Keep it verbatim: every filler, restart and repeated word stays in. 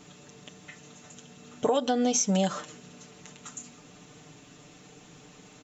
проданный смех